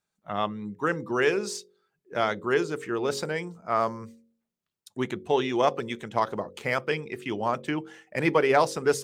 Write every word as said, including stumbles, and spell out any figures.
Um, Grim Grizz, uh, Grizz, if you're listening, um, we could pull you up and you can talk about camping if you want to. Anybody else in this